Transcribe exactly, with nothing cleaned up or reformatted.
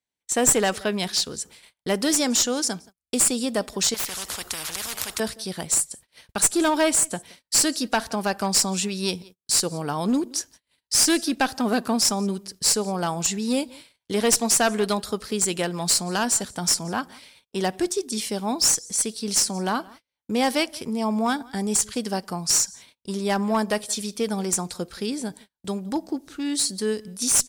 Ça, c'est la première chose. La deuxième chose, essayez d'approcher ces recruteurs, les recruteurs qui restent. Parce qu'il en reste. Ceux qui partent en vacances en juillet seront là en août. Ceux qui partent en vacances en août seront là en juillet. Les responsables d'entreprise également sont là, certains sont là. Et la petite différence, c'est qu'ils sont là, mais avec néanmoins un esprit de vacances. Il y a moins d'activités dans les entreprises, donc beaucoup plus de disponibilité